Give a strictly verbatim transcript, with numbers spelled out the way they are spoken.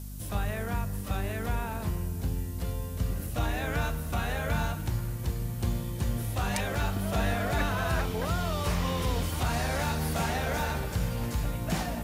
Fire up, fire up. Fire up, fire up. Fire up, fire up. Whoa. Fire up, fire up.